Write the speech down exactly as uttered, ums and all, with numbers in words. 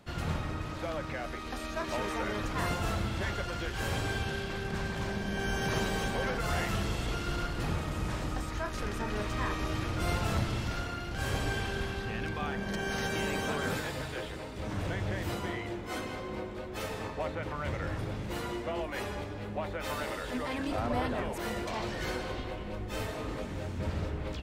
Solid copy. A structure is under attack. Take the position. Move into range. A structure is under attack. Standing by. Scanning clear. In position. Maintain speed. Watch that perimeter. Follow me. Watch that perimeter. An enemy commander has been detected.